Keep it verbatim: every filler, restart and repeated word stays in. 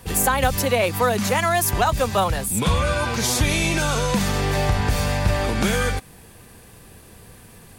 Sign up today for a generous welcome bonus. Moto Casino. America.